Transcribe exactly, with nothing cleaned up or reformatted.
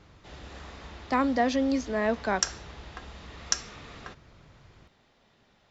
там даже не знаю как